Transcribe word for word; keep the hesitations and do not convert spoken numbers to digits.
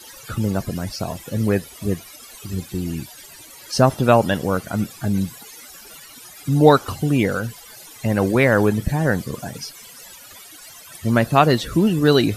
coming up in myself. And with with with the self-development work, I'm I'm more clear and aware when the patterns arise. And my thought is, who's really